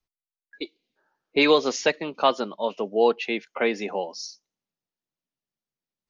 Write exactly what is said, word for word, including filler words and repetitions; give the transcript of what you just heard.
He, he was a second cousin of the war chief Crazy Horse.